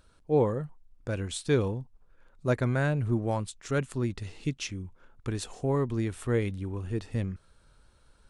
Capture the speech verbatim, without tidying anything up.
Or, better still, like a man who wants dreadfully to hit you but is horribly afraid you will hit him.